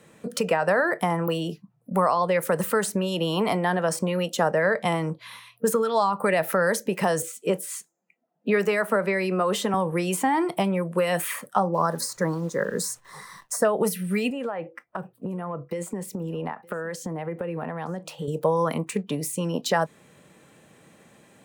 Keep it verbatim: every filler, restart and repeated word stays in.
together, and we were all there for the first meeting, and none of us knew each other. And it was a little awkward at first because it's you're there for a very emotional reason, and you're with a lot of strangers. So it was really like a, you know, a business meeting at first, and everybody went around the table introducing each other.